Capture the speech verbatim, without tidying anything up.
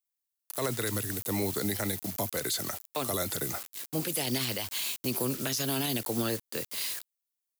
kalenterimerkinnät ja muut on ihan niin kuin paperisena on. Kalenterina. Mun pitää nähdä, niin kuin mä sanon aina, kun mulle